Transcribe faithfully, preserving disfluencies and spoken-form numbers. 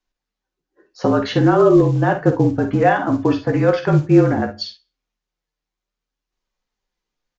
Seleccionar l'alumnat que competirà en posteriors campionats.